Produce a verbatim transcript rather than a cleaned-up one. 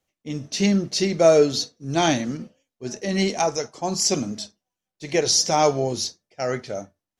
in Tim Tebow's name with any other consonant to get a Star Wars character.